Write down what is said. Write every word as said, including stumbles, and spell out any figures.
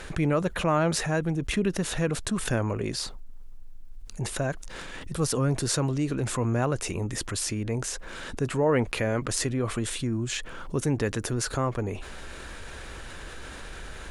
Bernard de Climes had been the putative head of two families. In fact, it was owing to some legal informality in these proceedings that Roaring Camp, a city of refuge, was indebted to his company.